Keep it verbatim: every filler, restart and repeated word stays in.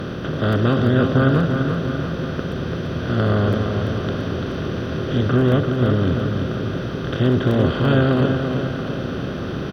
uh, mountain air climber. Uh, he grew up and came to Ohio